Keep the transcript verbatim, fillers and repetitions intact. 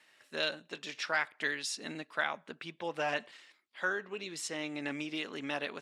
the the detractors in the crowd, the people that heard what he was saying and immediately met it with